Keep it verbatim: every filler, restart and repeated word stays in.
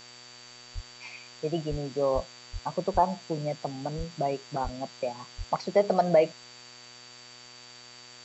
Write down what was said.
Jadi gini Jo, aku tuh kan punya temen baik banget ya. Maksudnya temen baik